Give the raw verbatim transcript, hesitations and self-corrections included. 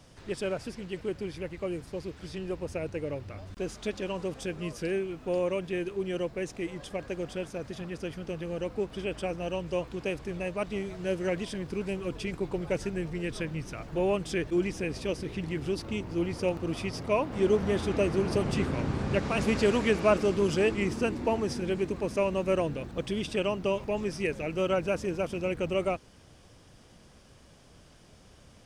Jeszcze raz wszystkim dziękuję, którzy w jakikolwiek sposób przyczynili do powstania tego ronda. To jest trzecie rondo w Trzebnicy. Po rondzie Unii Europejskiej i czwartego czerwca tysiąc dziewięćset osiemdziesiątego dziewiątego roku przyszedł czas na rondo tutaj w tym najbardziej newralgicznym i trudnym odcinku komunikacyjnym w gminie Trzebnica, bo łączy ulicę Siostry Hilgi Brzuski z ulicą Prusicką i również tutaj z ulicą Cichą. Jak Państwo widzicie, ruch jest bardzo duży i stąd pomysł, żeby tu powstało nowe rondo. Oczywiście rondo, pomysł jest, ale do realizacji jest zawsze daleka droga.